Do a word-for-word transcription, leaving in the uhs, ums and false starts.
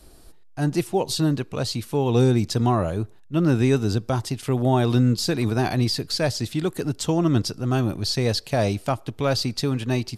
And if Watson and du Plessis fall early tomorrow, none of the others are batted for a while, and certainly without any success. If you look at the tournament at the moment with C S K, Faf du Plessis two hundred eighty